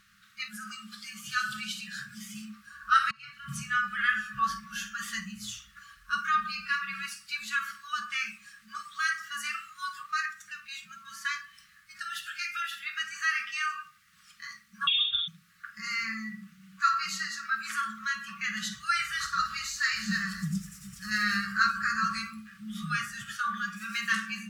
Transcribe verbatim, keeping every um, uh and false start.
temos ali um potencial turístico reconhecido. Amanhã vamos inaugurar os passadiços. A própria Câmara e o Executivo já falou até no plano de fazer um outro parque de campismo no Conselho. Então, mas porquê é que vamos privatizar aquele? Não. Uh, talvez seja uma visão romântica das coisas, talvez seja, uh, há bocado alguém usou essa expressão relativamente às minhas